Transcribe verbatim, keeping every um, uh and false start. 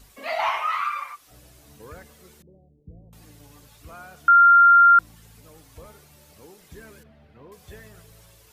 Breakfast black coffee, one slice, no butter, no jelly, no jam.